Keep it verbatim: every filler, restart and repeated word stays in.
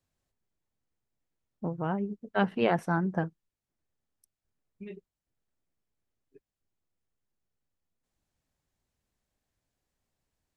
वाह, ये तो काफी आसान था।